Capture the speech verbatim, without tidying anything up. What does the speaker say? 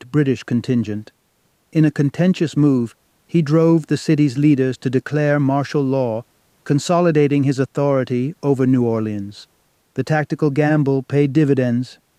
British contingent. In a contentious move, he drove the city's leaders to declare martial law, consolidating his authority over New Orleans. The tactical gamble paid dividends,